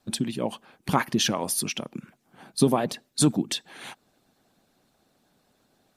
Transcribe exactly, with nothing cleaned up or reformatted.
natürlich auch praktischer auszustatten. Soweit, so gut.